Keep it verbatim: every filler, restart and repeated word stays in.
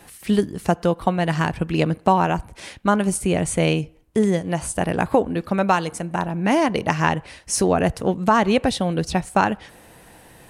fly, för att då kommer det här problemet bara att manifestera sig i nästa relation. Du kommer bara liksom bära med dig det här såret, och varje person du träffar